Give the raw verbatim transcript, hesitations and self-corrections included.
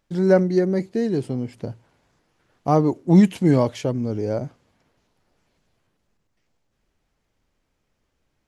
pişirilen bir yemek değil ya sonuçta. Abi uyutmuyor akşamları ya.